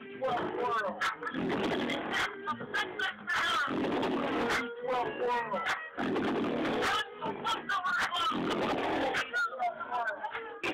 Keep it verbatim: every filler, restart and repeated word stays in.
twelve world. twelve world.